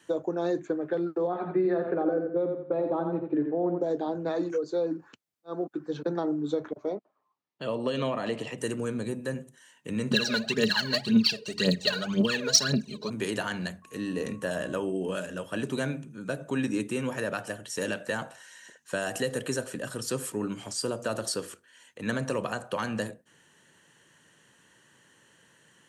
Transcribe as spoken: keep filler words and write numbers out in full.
اكون قاعد في مكان لوحدي، اقفل عليا الباب، بعد عني التليفون، بعد عني اي وسائل ممكن تشغلني عن المذاكره، فاهم؟ أيوة، الله ينور عليك. الحته دي مهمه جدا، ان انت لازم تبعد عنك المشتتات. يعني الموبايل مثلا يكون بعيد عنك، اللي انت لو لو خليته جنبك كل دقيقتين واحد هيبعت لك رساله بتاع، فهتلاقي تركيزك في الاخر صفر والمحصله بتاعتك صفر. انما انت لو بعدته عندك